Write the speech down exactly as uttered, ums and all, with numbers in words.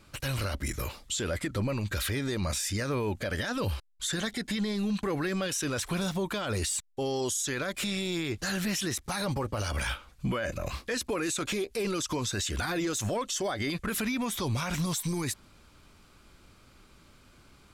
Tan rápido. ¿Será que toman un café demasiado cargado? ¿Será que tienen un problema en las cuerdas vocales? ¿O será que tal vez les pagan por palabra? Bueno, es por eso que en los concesionarios Volkswagen preferimos tomarnos nuestro